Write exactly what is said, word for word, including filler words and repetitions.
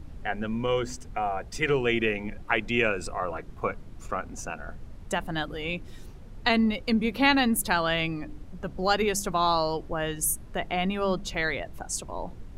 and the most uh, titillating ideas are like put front and center. Definitely. And in Buchanan's telling, the bloodiest of all was the annual Chariot Festival.